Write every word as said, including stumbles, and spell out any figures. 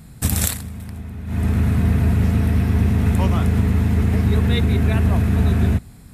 Hold on. Hey, you made me drop off.